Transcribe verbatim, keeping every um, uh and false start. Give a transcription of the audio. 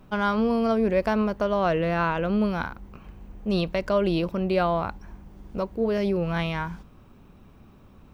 ตอนนั้นมึงเราอยู่ด้วยกันมาตลอดเลยอะแล้วมึงอะหนีไปเกาหลีคนเดียวอะแล้วกูจะอยู่ไงอะ